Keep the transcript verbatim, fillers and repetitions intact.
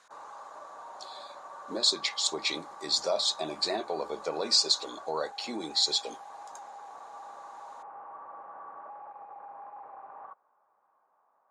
Message switching is thus an example of a delay system or a queuing system.